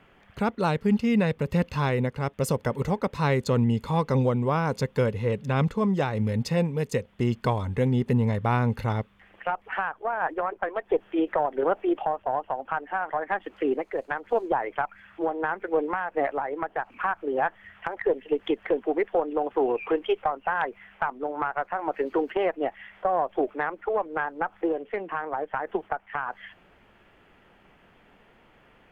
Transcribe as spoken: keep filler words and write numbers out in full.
ครับหลายพื้นที่ในประเทศไทยนะครับประสบกับอุทกภัยจนมีข้อกังวลว่าจะเกิดเหตุน้ำท่วมใหญ่เหมือนเช่นเมื่อเจ็ดปีก่อนเรื่องนี้เป็นยังไงบ้างครับครับหากว่าย้อนไปเมื่อเจ็ดปีก่อนหรือว่าปีพ.ศ. สองพันห้าร้อยห้าสิบสี่นั้นเกิดน้ำท่วมใหญ่ครับมวลน้ำจำนวนมากเนี่ยไหลมาจากภาคเหนือทั้งเขื่อนสิริกิติ์เขื่อนภูมิพลลงสู่พื้นที่ตอนใต้ต่ำลงมากระทั่งมาถึงกรุงเทพเนี่ยก็ถูกน้ำท่วมนานนับเดือนเส้นทางหลายสายถูกตัดขาด